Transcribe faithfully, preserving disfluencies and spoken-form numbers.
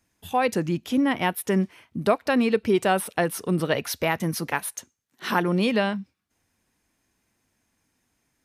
Heute die Kinderärztin Doktor Nele Peters als unsere Expertin zu Gast. Hallo Nele.